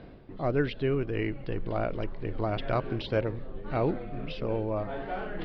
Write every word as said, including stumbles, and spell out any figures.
Others do. They they blast like they blast up instead of out. So uh,